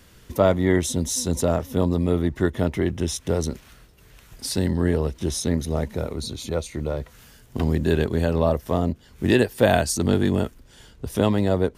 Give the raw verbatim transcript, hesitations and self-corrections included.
Five years since since I filmed the movie Pure Country, it just doesn't seem real. It just seems like uh, it was just yesterday when we did it. We had a lot of fun. We did it fast. The movie went, the filming of it